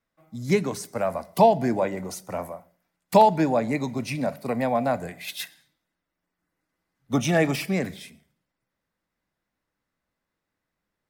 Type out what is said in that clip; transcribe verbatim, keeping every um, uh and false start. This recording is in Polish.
jego sprawa. To była jego sprawa. To była jego godzina, która miała nadejść. Godzina jego śmierci.